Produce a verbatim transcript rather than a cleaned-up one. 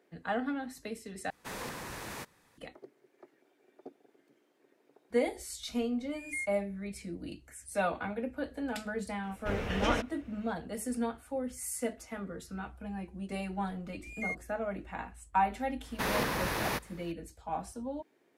And I don't have enough space to do that. Yeah. This changes every two weeks. So I'm gonna put the numbers down for not the month. This is not for September. So I'm not putting like week day one, day two. No, because that already passed. I try to keep it as up to date as possible.